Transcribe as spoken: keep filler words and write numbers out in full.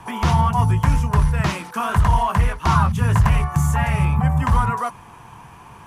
beyond all the usual things, cause all hip-hop just ain't the same. If you gonna rap